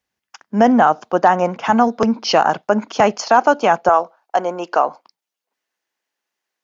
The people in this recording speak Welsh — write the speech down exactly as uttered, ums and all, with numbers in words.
Mynnodd bod angen canolbwyntio ar bynciau traddodiadol yn unigol.